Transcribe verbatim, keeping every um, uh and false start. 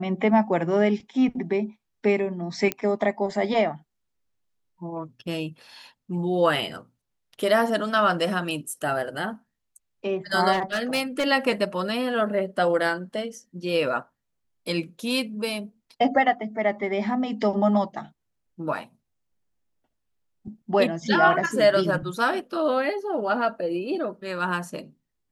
me acuerdo del Kitbe, pero no sé qué otra cosa lleva. Ok, bueno, quieres hacer una bandeja mixta, ¿verdad? Bueno, Exacto. normalmente la que te ponen en los restaurantes lleva el kitbe, Espérate, espérate, déjame y tomo nota. bueno. ¿Y Bueno, tú la sí, vas ahora a sí, hacer? O sea, dime. ¿tú sabes todo eso o vas a pedir o qué vas a hacer?